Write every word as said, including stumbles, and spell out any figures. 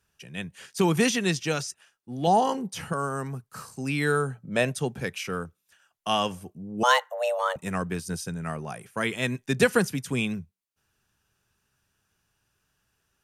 And so a vision is just long-term, clear mental picture of what we want in our business and in our life, right? And the difference between